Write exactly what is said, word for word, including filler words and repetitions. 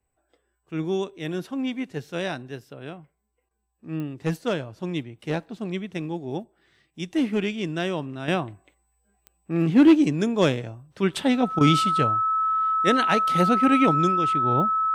그리고 얘는 성립이 됐어요, 안 됐어요? 음, 됐어요. 성립이. 계약도 성립이 된 거고. 이때 효력이 있나요, 없나요? 음, 효력이 있는 거예요. 둘 차이가 보이시죠? 얘는 아예 계속 효력이 없는 것이고